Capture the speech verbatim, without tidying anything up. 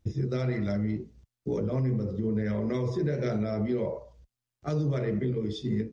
စစ်သားတွေလာပြီးဟိုအလောင်းတွေမကြိုနေအောင်တော့စစ်တပ်ကလာပြီးတော့အသုဘတွေပြလို့ရှိရင်